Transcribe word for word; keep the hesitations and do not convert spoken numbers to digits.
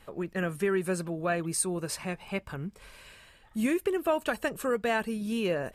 we, in a very visible way, we saw this ha- happen. You've been involved, I think, for about a year